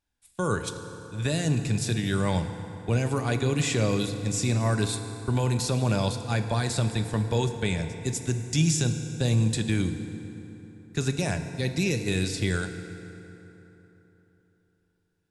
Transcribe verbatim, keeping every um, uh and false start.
first, then consider your own. Whenever I go to shows and see an artist promoting someone else, I buy something from both bands. It's the decent thing to do. Because again, the idea is here,